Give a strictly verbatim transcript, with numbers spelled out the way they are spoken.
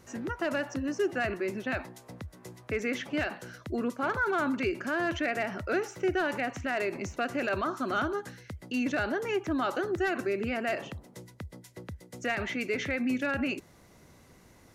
متوت hüzüzel bedirəm. Pezeşkiya, Avropanın Amerika cərəh östidaqətlərin isbat eləmaqla İranın etimadını cəlb eləyələr. Cəmşid Şəmirani